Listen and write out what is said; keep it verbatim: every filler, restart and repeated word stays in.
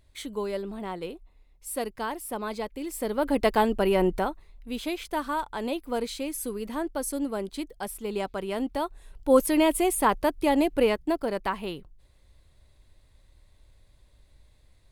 श्री गोयल म्हणाले, सरकार समाजातील सर्व घटकांपर्यंत, विशेषतः अनेक वर्षे सुविधांपासून वंचित असलेल्यापर्यंत पोचण्याचे सातत्याने प्रयत्न करत आहे.